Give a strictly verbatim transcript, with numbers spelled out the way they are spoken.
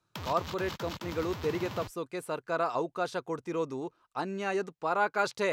Corporate ಕಂಪ್ನಿಗಳು ತೆರಿಗೆ ತಪ್ಸೋಕೆ ಸರ್ಕಾರ ಅವ್ಕಾಶ ಕೊಡ್ತಿರೋದು ಅನ್ಯಾಯದ್ ಪರಾಕಾಷ್ಠೆ.